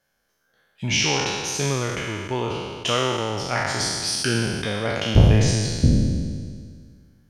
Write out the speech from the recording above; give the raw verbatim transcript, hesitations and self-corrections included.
In short, similar to a bullet, gyro balls' axis of spin and direction faces.